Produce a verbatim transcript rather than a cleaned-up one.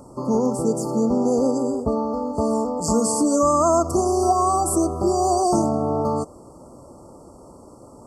pour s'exprimer. Je suis rentré à ses pieds.